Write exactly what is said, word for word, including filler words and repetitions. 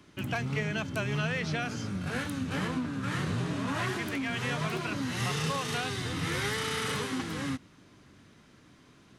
El tanque de nafta de una de ellas. Hay gente que ha venido con otras más cosas.